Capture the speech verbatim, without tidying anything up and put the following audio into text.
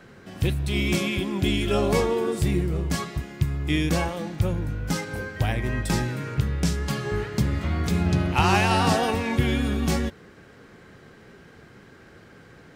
Fifteen below zero, it outgo the wagon too. I